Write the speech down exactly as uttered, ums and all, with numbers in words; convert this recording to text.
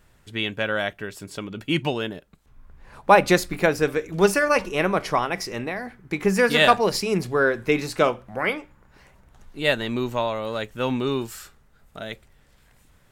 being better actors than some of the people in it. Why? Just because of it? Was there like animatronics in there? Because there's yeah. a couple of scenes where they just go boing. Yeah, they move all like they'll move like